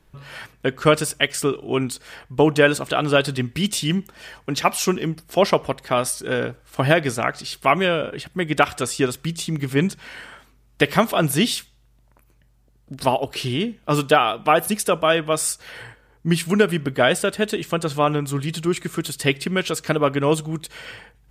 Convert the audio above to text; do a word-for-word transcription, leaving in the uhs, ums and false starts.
Curtis Axel und Bo Dallas auf der anderen Seite, dem B-Team. Und ich habe es schon im Vorschau-Podcast äh, vorhergesagt. Ich war mir, ich habe mir gedacht, dass hier das B-Team gewinnt. Der Kampf an sich war okay. Also da war jetzt nichts dabei, was mich wunder wie begeistert hätte. Ich fand, das war ein solide durchgeführtes Tag-Team-Match. Das kann aber genauso gut